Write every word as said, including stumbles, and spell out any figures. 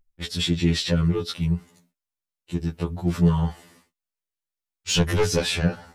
Wiesz, co się dzieje z ciałem ludzkim, kiedy to gówno przegryza się